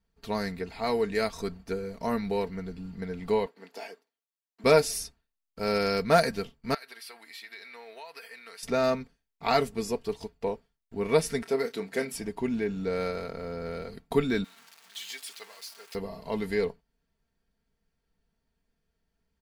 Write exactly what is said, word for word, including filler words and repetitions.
تراينجل، حاول ياخد ارم بار من ال من الجورك من تحت، بس آه ما قدر ما قدر يسوي اشي، لانه واضح انه اسلام عارف بالضبط الخطه، والرسلينج تبعته مكنسله كل ال كل الجيتسو تبع تبع اوليفيرا.